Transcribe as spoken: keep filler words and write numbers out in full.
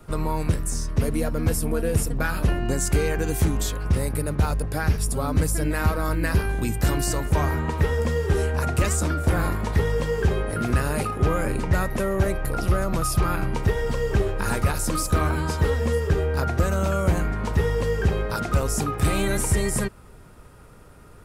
The moments, maybe I've been missing what it's about. Been scared of the future, thinking about the past while missing out on now. We've come so far, I guess I'm proud. And I ain't worried about the wrinkles around my smile. I got some scars, I've been around. I felt some pain, I seen some